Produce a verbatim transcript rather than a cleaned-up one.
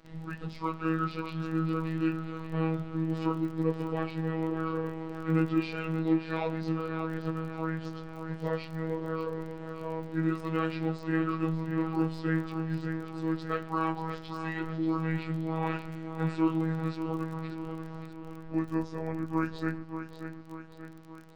Reconstruct data sections intermediate and will start with the flashing yellow arrow. In addition, localities and areas have increased flashing yellow arrow. It is the national standard of the number of states are using, so expect browsers to see it more nationwide, and certainly in this part of the with those on to break, break, break, break, break, break.